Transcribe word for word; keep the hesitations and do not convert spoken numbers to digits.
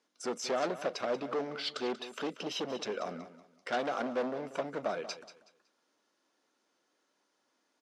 Soziale Verteidigung strebt friedliche Mittel an, keine Anwendung von Gewalt.